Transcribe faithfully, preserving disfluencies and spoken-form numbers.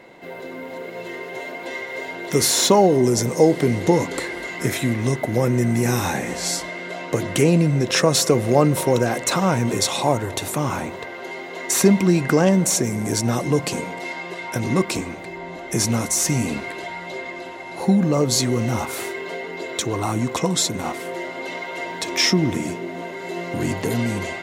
The soul is an open book if you look one in the eyes, but gaining the trust of one for that time is harder to find. Simply glancing is not looking, and looking is not seeing. Who loves you enough to allow you close enough to truly read their meaning?